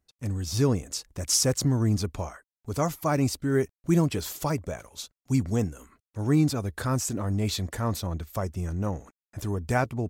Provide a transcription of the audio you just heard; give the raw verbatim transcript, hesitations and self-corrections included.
and resilience that sets Marines apart. With our fighting spirit, we don't just fight battles, we win them. Marines are the constant our nation counts on to fight the unknown. And through adaptable